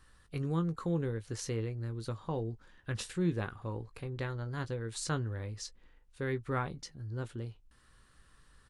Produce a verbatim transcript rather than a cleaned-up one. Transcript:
In one corner of the ceiling there was a hole, and through that hole came down a ladder of sun rays, very bright and lovely.